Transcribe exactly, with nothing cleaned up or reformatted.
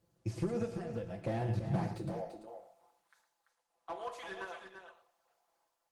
through the pandemic and back to normal. I want you to know